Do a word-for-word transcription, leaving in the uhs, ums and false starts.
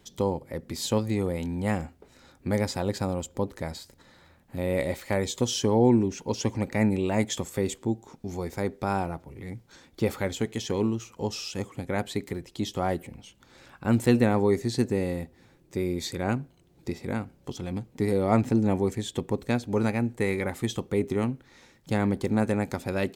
στο επεισόδιο εννιά Μέγας Αλέξανδρος Podcast. Ε, ευχαριστώ σε όλους όσους έχουν κάνει like στο Facebook, βοηθάει πάρα πολύ, και ευχαριστώ και σε όλους όσους έχουν γράψει κριτική στο iTunes. Αν θέλετε να βοηθήσετε τη σειρά, τη σειρά, πώς το λέμε, τη, αν θέλετε να βοηθήσετε το podcast, μπορείτε να κάνετε εγγραφή στο Patreon και να με κερνάτε ένα καφεδάκι